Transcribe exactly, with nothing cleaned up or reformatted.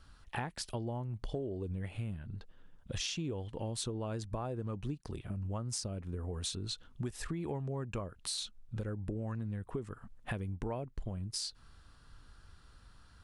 axed a long pole in their hand. A shield also lies by them obliquely on one side of their horses, with three or more darts that are borne in their quiver, having broad points